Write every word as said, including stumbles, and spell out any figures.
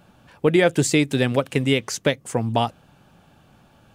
What do you have to say to them? What can they expect from Bart?